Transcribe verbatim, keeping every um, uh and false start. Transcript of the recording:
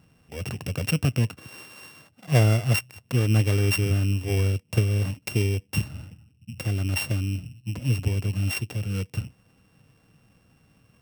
volt rúgtak a csapatok. Azt megelőzően volt két kellemesen és boldogan sikerült